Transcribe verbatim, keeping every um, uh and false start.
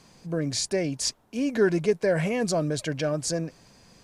Neighboring states, eager to get their hands on Mister Johnson,